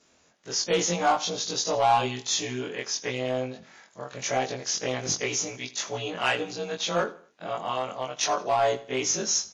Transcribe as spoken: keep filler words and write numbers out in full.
The spacing options just allow you to expand or contract and expand the spacing between items in the chart uh, on, on a chart-wide basis.